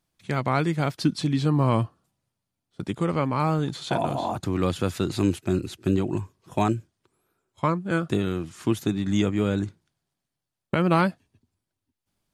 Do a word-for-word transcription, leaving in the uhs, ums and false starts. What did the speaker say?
Jeg har bare aldrig haft tid til ligesom at... Så det kunne da være meget interessant oh, også. Åh, du ville også være fed som span- spanioler. Juan. Juan, ja. Det er fuldstændig lige op, jo ærlig. Hvad med dig?